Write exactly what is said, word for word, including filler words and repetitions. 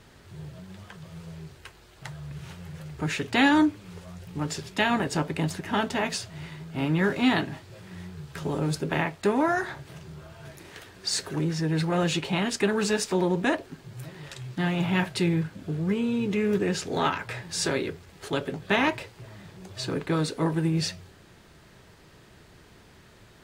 Push it down. Once it's down, it's up against the contacts, and you're in. Close the back door. Squeeze it as well as you can. It's going to resist a little bit. Now you have to redo this lock. So you flip it back so it goes over these